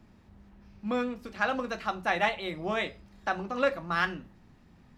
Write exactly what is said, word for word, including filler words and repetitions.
มึงสุดท้ายแล้วมึงจะทำใจได้เองเว้ยแต่มึงต้องเลิกกับมัน